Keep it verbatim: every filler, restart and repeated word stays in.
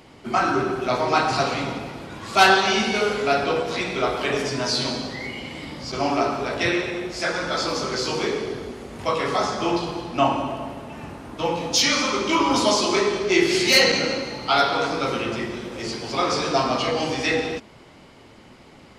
Mal, nous l'avons mal traduit. Valide la doctrine de la prédestination, selon la, laquelle certaines personnes seraient sauvées, quoi qu'elles fassent, d'autres non. Donc Dieu veut que tout le monde soit sauvé et vienne à la connaissance de la vérité. Et c'est pour cela que le Seigneur dans Matthieu onze disait